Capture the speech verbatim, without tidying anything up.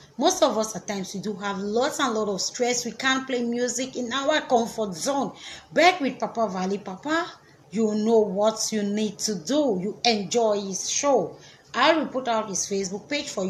Most of us at times, we do have lots and lots of stress. We can't play music in our comfort zone. Back with Papa Valley. Papa, you know what you need to do. You enjoy his show. I will put out his Facebook page for you.